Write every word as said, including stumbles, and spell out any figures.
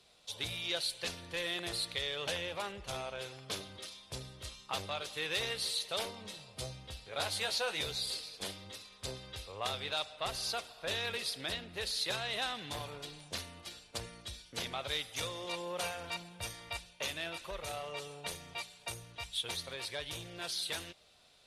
Días te tienes que levantar. Aparte de esto, gracias a Dios, la vida pasa felizmente si hay amor. Mi madre llora en el corral, sus tres gallinas se han